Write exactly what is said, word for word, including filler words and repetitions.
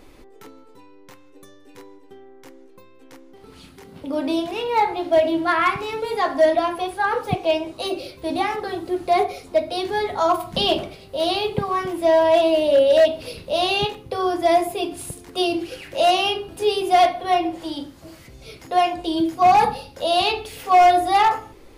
Good evening everybody, my name is Abdul Rafi from second A. Today I am going to tell the table of eight. eight ones are eight, eight twos are sixteen, eight threes are twenty, twenty-four, eight fours are